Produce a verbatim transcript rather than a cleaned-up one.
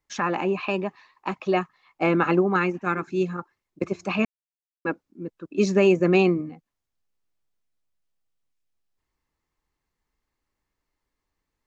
على اي حاجه، اكله، آه، معلومه عايزه تعرفيها، بتفتحيها، ما ما بتبقيش زي زمان.